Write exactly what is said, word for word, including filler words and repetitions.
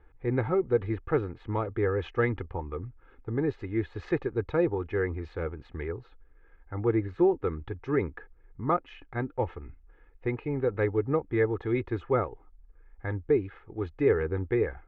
In the hope that his presence might be a restraint upon them, the minister used to sit at the table during his servants' meals, and would exhort them to drink much and often, thinking that they would not be able to eat as well, and beef was dearer than beer.